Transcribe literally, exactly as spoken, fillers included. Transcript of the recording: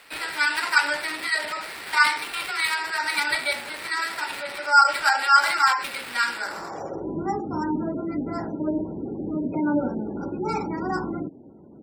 നമ്മുടെ സംഘടനകൾക്ക് ക്ലാരിഫിക്കേഷൻ വേണമെന്ന് പറഞ്ഞാൽ ഞങ്ങൾ ജഡ്ജസിനോട് സംസാരിച്ചപ്പോൾ അവർ പറഞ്ഞു അവർ മാറ്റിയിട്ടില്ലാന്ന് പറഞ്ഞു.